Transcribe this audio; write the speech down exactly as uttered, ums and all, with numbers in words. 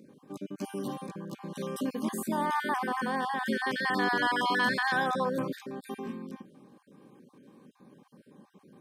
to the sound.